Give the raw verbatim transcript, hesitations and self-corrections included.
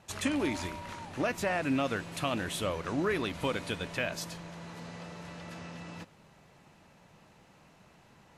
Too easy. Let's add another ton or so to really put it to the test.